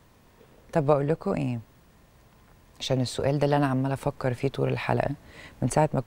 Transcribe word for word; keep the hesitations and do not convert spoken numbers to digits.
طب بقول لكم ايه، عشان السؤال ده اللي انا عماله افكر فيه طول الحلقه من ساعه ما